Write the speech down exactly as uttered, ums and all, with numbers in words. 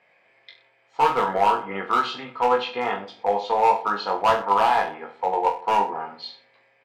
Furthermore, University College Ghent also offers a wide variety of follow-up programs.